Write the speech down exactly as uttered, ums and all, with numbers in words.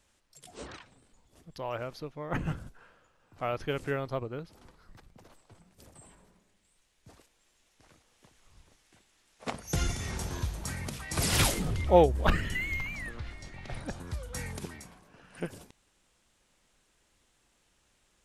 That's all I have so far. Alright, let's get up here on top of this. Oh!